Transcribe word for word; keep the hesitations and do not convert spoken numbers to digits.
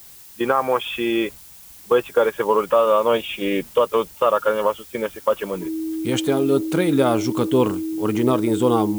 Dinamo și băieții care se vor uita la noi și toată țara care ne va susține să-i facem mândri. Ești al treilea jucător originar din zona